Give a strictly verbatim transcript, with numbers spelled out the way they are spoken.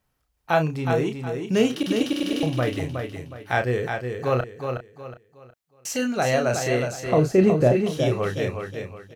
आं दिनै नै केजि खम बायदों आरो गला सेन लायालासे खावसे लिटार घि हरदों।